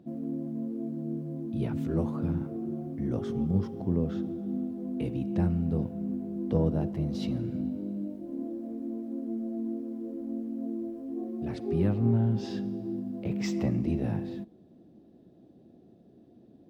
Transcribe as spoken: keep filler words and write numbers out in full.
y afloja los músculos evitando toda tensión. Las piernas extendidas,